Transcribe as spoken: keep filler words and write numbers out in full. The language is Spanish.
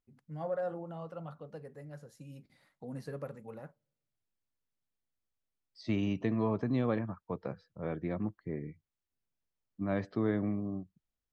¿No habrá alguna otra mascota que tengas así con una historia particular? Sí, tengo, he tenido varias mascotas. A ver, digamos que una vez tuve un,